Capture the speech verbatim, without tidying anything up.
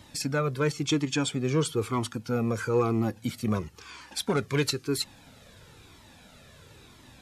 се дават двайсет и четири часови дежурства в ромската махала на Ихтиман. Според полицията си